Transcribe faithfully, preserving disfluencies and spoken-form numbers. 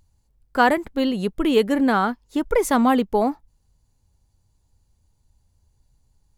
Current bill இப்படி எகுறுனா எப்படி சமாளிப்போம்?